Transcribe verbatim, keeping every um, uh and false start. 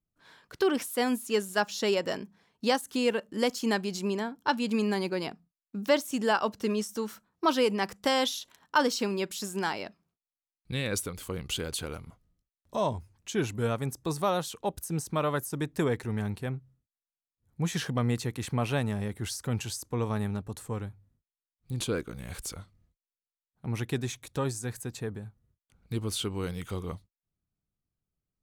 których sens jest zawsze jeden. Jaskier leci na Wiedźmina, a Wiedźmin na niego nie. W wersji dla optymistów może jednak też, ale się nie przyznaje. Nie jestem twoim przyjacielem. O, czyżby, a więc pozwalasz obcym smarować sobie tyłek rumiankiem? Musisz chyba mieć jakieś marzenia, jak już skończysz z polowaniem na potwory. Niczego nie chcę. A może kiedyś ktoś zechce ciebie? Nie potrzebuję nikogo.